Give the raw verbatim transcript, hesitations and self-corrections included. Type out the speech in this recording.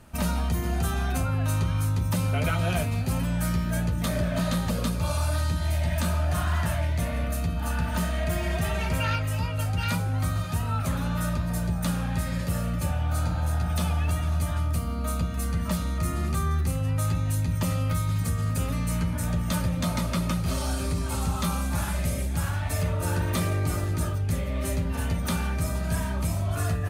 ดังๆเลย